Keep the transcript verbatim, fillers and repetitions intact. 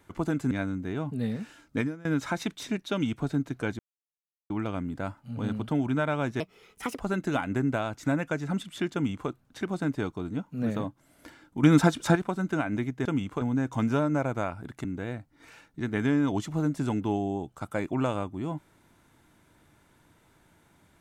몇 퍼센트 하는데요. 네. 내년에는 사십칠 점 이 퍼센트까지 올라갑니다. 음. 보통 우리나라가 이제 사십 퍼센트가 안 된다. 지난해까지 삼십칠 점 칠 퍼센트였거든요. 네. 그래서 우리는 사십, 사십 퍼센트가 안 되기 때문에 건전한 나라다 이렇게 했는데 이제 내년에는 오십 퍼센트 정도 가까이 올라가고요.